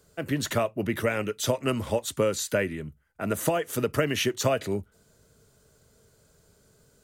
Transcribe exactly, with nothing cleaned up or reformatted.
Champions Cup will be crowned at Tottenham Hotspur Stadium, and the fight for the Premiership title